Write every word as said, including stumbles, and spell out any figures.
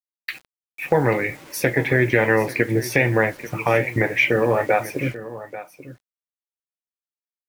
Formerly, the Secretary-General was given the same rank as a High Commissioner or Ambassador.